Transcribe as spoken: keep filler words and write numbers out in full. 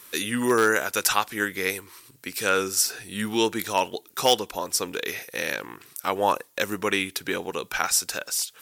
you were at the top of your game, because you will be called called upon someday, and I want everybody to be able to pass the test.